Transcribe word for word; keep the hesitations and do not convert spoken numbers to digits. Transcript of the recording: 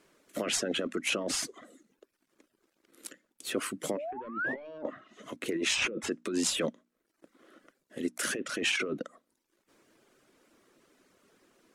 Roi cinq, j'ai un peu de chance. Sur fou prend, dame prend. Ok, elle est chaude cette position. Elle est très très chaude.